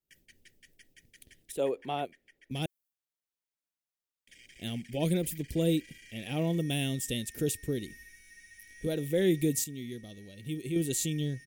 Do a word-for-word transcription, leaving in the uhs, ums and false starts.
So my my and I'm walking up to the plate, and out on the mound stands Chris Pretty, who had a very good senior year, by the way. He he was a senior